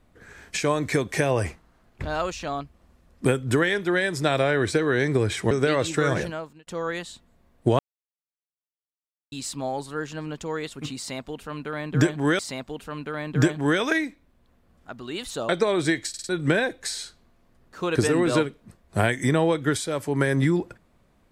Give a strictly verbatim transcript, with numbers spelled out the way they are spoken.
Sean killed Kelly. Uh, that was Sean. But Duran Duran's not Irish. They were English. They're the Australian. Version of Notorious. What? E. Smalls' version of Notorious, which he sampled from Duran Duran. Did really? Sampled from Duran Duran. Did really? I believe so. I thought it was the extended mix. Could have been. There was Bill. a. I, you know what, Graceffo, man, you.